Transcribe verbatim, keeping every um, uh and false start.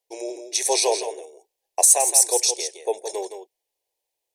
mu dziwożonę, a sam skocznie pomknął